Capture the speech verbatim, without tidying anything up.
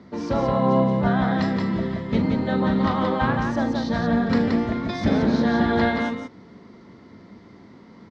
So fine, in the morning like sunshine, sunshine.